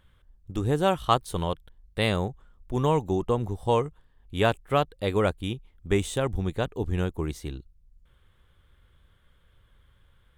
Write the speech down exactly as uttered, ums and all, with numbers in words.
দুহেজাৰ সাত চনত তেওঁ পুনৰ গৌতম ঘোষৰ য়াত্ৰাত এগৰাকী বেশ্যাৰ ভূমিকাত অভিনয় কৰিছিল।